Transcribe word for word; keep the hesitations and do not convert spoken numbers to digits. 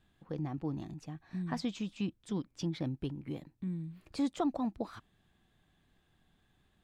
回南部娘家，嗯、他是去去住精神病院，嗯，就是状况不好。